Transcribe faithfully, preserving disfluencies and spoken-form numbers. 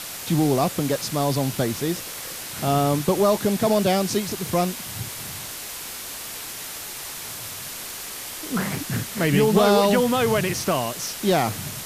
you all up and get smiles on faces. Um, but welcome, come on down, seats at the front. Maybe. You'll know, well, you'll know when it starts. Yeah.